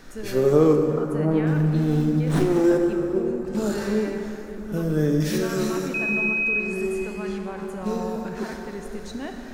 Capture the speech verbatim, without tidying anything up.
z chodzenia i jest taki punkt, który no, na mapie Tarnowach, który jest zdecydowanie bardzo charakterystyczny.